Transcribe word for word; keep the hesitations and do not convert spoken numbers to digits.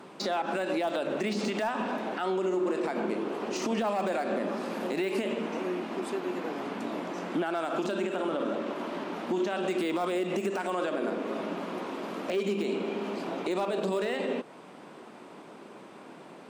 আপনার ইয়াটা দৃষ্টিটা আঙ্গুলের উপরে থাকবে, সোজাভাবে রাখবেন, রেখে না না না কুচার দিকে তাকানো যাবে না, কুচার দিকে এভাবে এর দিকে তাকানো যাবে না, এই দিকে এভাবে ধরে